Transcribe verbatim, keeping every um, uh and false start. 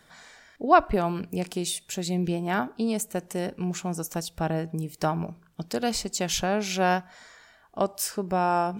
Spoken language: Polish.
łapią jakieś przeziębienia i niestety muszą zostać parę dni w domu. O tyle się cieszę, że od chyba